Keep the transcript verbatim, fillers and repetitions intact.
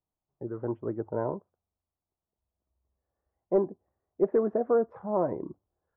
it eventually gets announced. And if there was ever a time